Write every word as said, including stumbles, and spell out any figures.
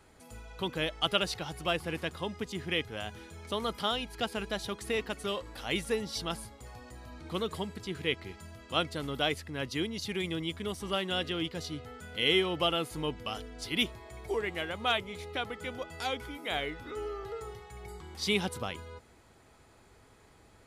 今回新しく発売されたコンプチフレークはそんな単一化された食生活を改善します。このコンプチフレーク、ワンちゃんの大好きなじゅうにしゅるいの肉の素材の味を生かし、栄養バランスもバッチリ。これなら毎日食べても飽きないぞ。新発売